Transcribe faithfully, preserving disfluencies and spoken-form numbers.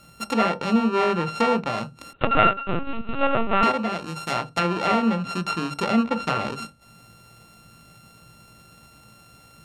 Look at any word or syllable. Talk about yourself by the elements you choose to emphasize.